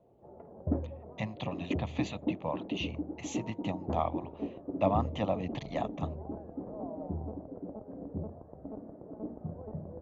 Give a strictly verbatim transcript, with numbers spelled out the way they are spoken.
Entrò nel caffè sotto i portici e sedette a un tavolo, davanti alla vetriata.